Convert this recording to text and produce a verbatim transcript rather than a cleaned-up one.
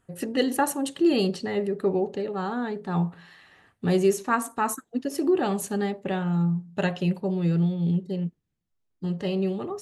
Fidelização de cliente, né? Viu que eu voltei lá e tal. Mas isso faz, passa muita segurança, né? Para para quem como eu não, não tem, não tem nenhuma